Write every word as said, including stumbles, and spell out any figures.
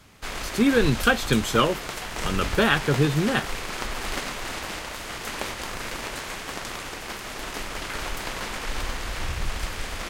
Stephen touched himself on the back of his neck.